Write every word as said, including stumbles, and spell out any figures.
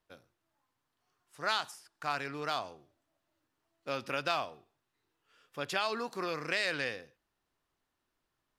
Frați care îl urau, îl trădau, făceau lucruri rele